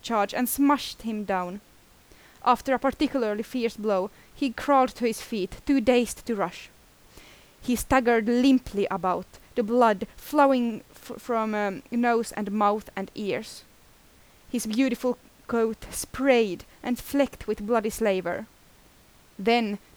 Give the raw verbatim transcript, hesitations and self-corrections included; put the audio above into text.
charge and smashed him down. After a particularly fierce blow, he crawled to his feet, too dazed to rush. He staggered limply about, the blood flowing f from um, nose and mouth and ears. His beautiful coat sprayed and flecked with bloody slaver. Then